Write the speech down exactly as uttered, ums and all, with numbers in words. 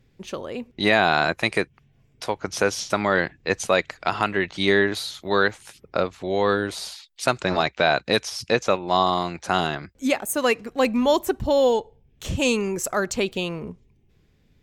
essentially. Yeah, I think it Tolkien says somewhere it's like a hundred years worth of wars, something like that. It's it's a long time. Yeah, so like like multiple kings are taking